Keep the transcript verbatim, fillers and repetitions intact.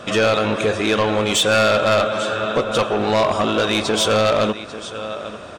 رجالا كثيرا ونساء واتقوا الله الذي تساءلون